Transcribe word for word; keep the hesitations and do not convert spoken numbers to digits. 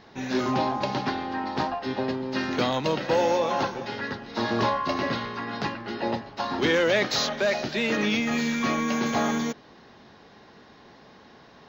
Come aboard, we're expecting you.